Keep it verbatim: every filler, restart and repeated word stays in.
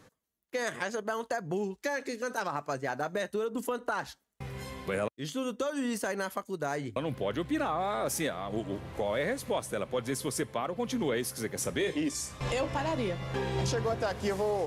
Essa pergunta é burro. Quem é que cantava, rapaziada? A abertura do Fantástico. Ela... Estudo todo isso aí na faculdade. Ela não pode opinar, assim, a, o, o, qual é a resposta. Ela pode dizer se você para ou continua. É isso que você quer saber? Isso. Eu pararia. Chegou até aqui, eu vou